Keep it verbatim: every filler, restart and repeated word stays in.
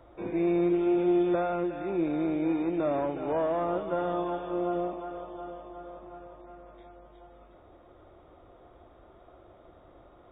الذين ظلموا